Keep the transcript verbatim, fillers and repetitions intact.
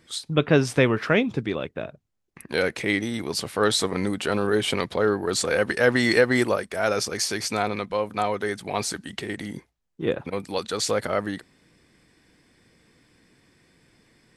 because they were trained to be like that. Yeah, K D was the first of a new generation of player where it's like every every every like guy that's like six nine and above nowadays wants to be K D. Yeah. You know, just like how every